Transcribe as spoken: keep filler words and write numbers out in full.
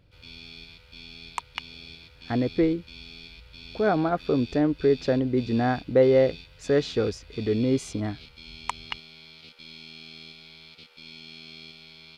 Anɔpa yi, Kuama fam temperature no bɛgyina bɛyɛ Celsius aduonu asia.